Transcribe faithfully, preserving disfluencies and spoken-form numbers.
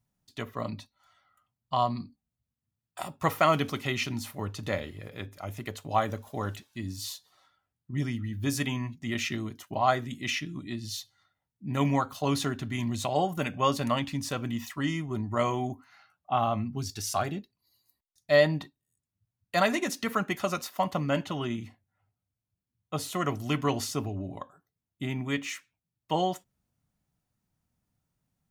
different um, uh, profound implications for today. It, I think it's why the court is really revisiting the issue. It's why the issue is no more closer to being resolved than it was in nineteen seventy-three when Roe um, was decided. And and I think it's different because it's fundamentally a sort of liberal civil war in which both